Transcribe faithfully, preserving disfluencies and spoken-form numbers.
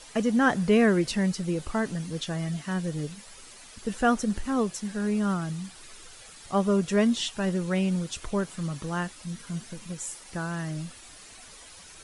I did not dare return to the apartment which I inhabited, but felt impelled to hurry on, although drenched by the rain which poured from a black and comfortless sky.